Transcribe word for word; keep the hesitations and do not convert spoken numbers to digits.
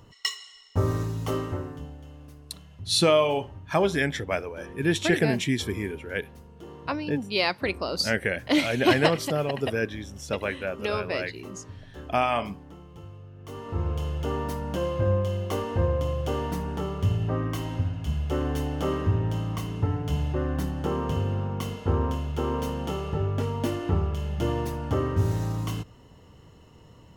So, how was the intro, by the way? It is pretty chicken good. And cheese fajitas, right? I mean, it's, yeah, pretty close. Okay. I, I know it's not all the veggies and stuff like that that no I veggies. Like. Um,